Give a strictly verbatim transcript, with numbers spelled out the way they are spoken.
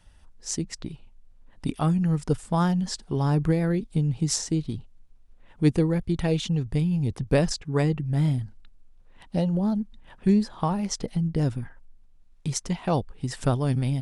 sixty. The owner of the finest library in his city, with the reputation of being its best read man, and one whose highest endeavor is to help his fellow man.